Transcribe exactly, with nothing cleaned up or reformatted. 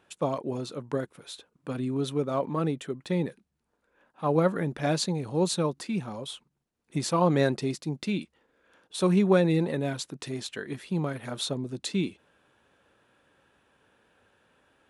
thought was of breakfast, but he was without money to obtain it. However, in passing a wholesale tea house, he saw a man tasting tea. So he went in and asked the taster if he might have some of the tea.